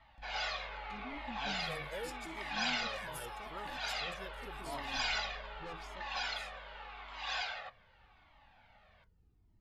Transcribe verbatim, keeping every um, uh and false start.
I so early remember my first visit to Boston.